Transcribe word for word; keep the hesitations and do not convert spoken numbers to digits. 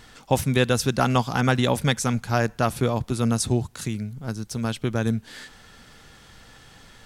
hoffen wir, dass wir dann noch einmal die Aufmerksamkeit dafür auch besonders hoch kriegen. Also zum Beispiel bei dem